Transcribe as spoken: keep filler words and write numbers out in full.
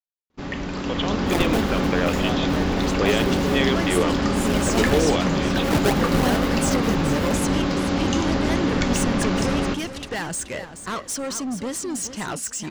Z początku nie mógł tam wrazić, bo ja nic nie robiłam, aby mu ułatwić. Outsourcing business tasks you